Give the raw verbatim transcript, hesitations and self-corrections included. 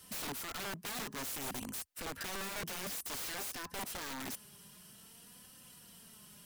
and for unbearable savings, from primary gas to show-stopping flowers.